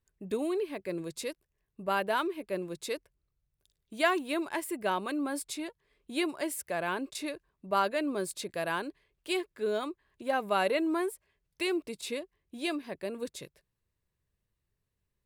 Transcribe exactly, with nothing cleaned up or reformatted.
ڈوٗنۍ ہٮ۪کان وٕچھِتھ بادام ہٮ۪کان وٕچھِتھ یا یِم اسہِ گامن منٛز چھِ یِم أسۍ کران چھِ باغن منٛز چھِ کران کینٛہہ کٲم یا وارٮ۪ن منٛز تِم تہِ چھِ یِم ہٮ۪کان وٕچھِتھ۔